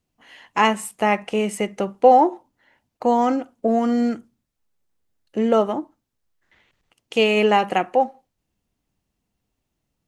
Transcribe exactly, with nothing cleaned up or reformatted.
hasta que se topó con un lodo que la atrapó.